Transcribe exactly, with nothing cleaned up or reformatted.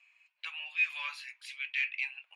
The movie was exhibited in